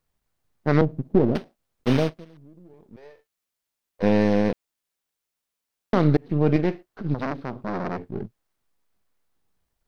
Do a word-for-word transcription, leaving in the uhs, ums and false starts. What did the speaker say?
Hemen tutuyorlar. Ondan sonra vuruyor ve eee andaki varili kırmızı safhaya yapıyor.